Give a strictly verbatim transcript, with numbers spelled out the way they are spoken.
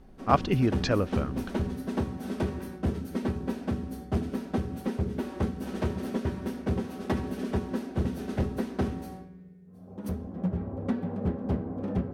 After he had telephoned,